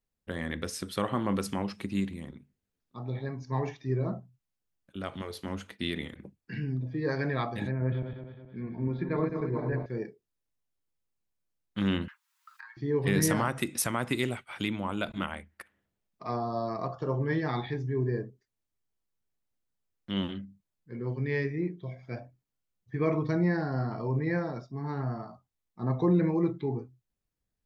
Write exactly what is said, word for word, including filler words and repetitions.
يعني بس بصراحة ما بسمعوش كتير يعني. عبد الحليم ما تسمعوش كتير ها؟ لا ما بسمعوش كتير يعني. ده في اغاني لعبد الحليم يا باشا، الموسيقى بس لوحدها كفايه. امم. في إيه، اغنيه، سمعتي سمعتي ايه لعبد الحليم معلق معاك؟ آه، اكتر اغنيه على حزبي وداد. امم. الاغنيه دي تحفه. في برضه تانية اغنيه اسمها انا كل ما اقول التوبه.